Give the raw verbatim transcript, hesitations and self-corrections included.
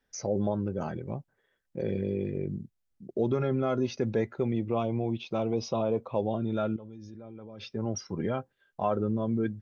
Salman'dı galiba. Ee, O dönemlerde işte Beckham, İbrahimovic'ler vesaire, Cavani'ler, Lavezzi'lerle başlayan o furya ardından böyle